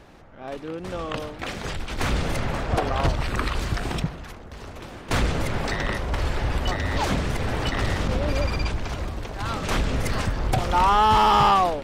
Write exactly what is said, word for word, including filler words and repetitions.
I don't know. Hello. Hello.